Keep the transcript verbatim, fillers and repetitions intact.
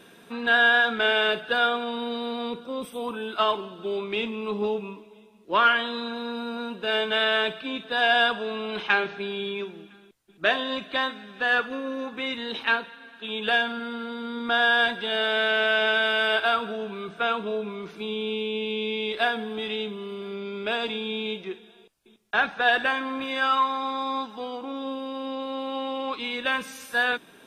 ما تنقص الأرض منهم وعندنا كتاب حفيظ بل كذبوا بالحق لما جاءهم فهم في أمر مريج أفلم ينظروا إلى السماء